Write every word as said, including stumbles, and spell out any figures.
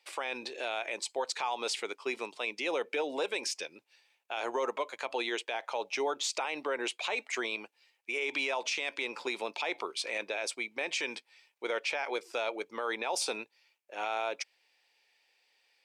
friend uh, and sports columnist for the Cleveland Plain Dealer, Bill Livingston, uh, who wrote a book a couple of years back called George Steinbrenner's Pipe Dream, the A B L champion Cleveland Pipers. And uh, as we mentioned with our chat with uh, with Murray Nelson, uh,